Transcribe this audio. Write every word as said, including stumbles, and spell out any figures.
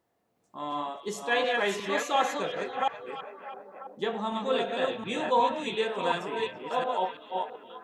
Strike price को short करते हैं। जब हमको लगता है व्यू बहुत क्लियर हो रहा है तब